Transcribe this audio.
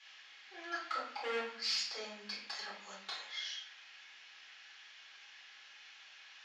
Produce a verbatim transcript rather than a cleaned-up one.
На каком стенде ты работаешь?